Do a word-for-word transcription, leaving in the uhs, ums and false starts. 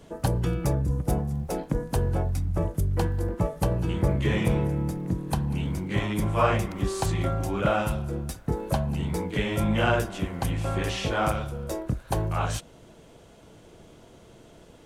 Ninguém, ninguém vai me segurar, ninguém há de me fechar. As